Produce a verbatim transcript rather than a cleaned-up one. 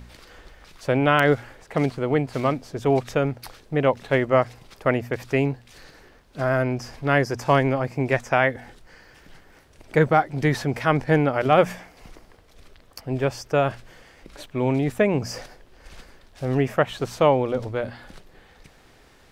So now it's coming to the winter months, it's autumn, mid-October twenty fifteen, and now's the time that I can get out, go back and do some camping that I love, and just uh, explore new things and refresh the soul a little bit.